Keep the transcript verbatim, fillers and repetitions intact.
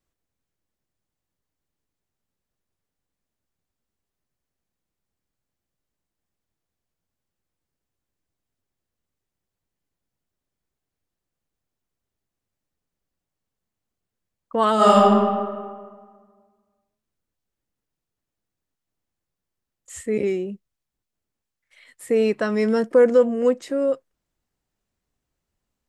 Como, sí, sí, también me acuerdo mucho.